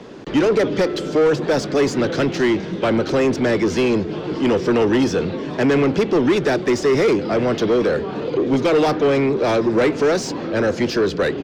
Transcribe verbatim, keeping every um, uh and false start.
You don't get picked fourth best place in the country by Maclean's magazine, you know, for no reason. And then when people read that, they say, hey, I want to go there. We've got a lot going uh, right for us, and our future is bright.